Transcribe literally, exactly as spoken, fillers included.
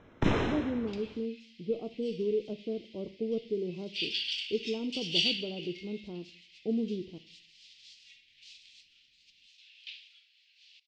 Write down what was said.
عبدہ بن معیط نے جو اپنے زور اثر اور قوت کے لحاظ سے اسلام کا بہت بڑا دشمن تھا، اموی تھا۔